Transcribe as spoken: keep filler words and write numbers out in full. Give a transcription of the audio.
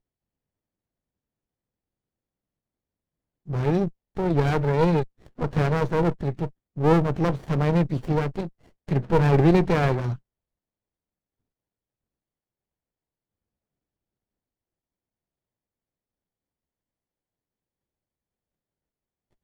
भाई तो याद रहे, वो थैनोस है वो क्रिप्टो, वो मतलब समय में पीछे जाके क्रिप्टोनाइट भी लेते आएगा।